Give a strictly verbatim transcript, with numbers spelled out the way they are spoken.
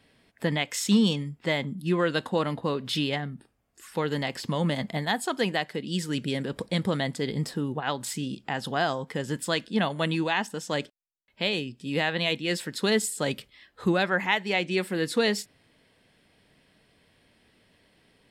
the next scene, then you are the quote unquote G M for the next moment. And that's something that could easily be imp- implemented into WildSea as well. Cause it's like, you know, when you ask us like, hey, do you have any ideas for twists? Like whoever had the idea for the twist